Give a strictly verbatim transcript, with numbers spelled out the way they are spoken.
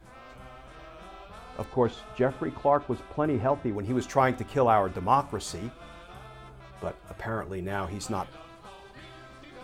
Of course, Jeffrey Clark was plenty healthy when he was trying to kill our democracy, but apparently now he's not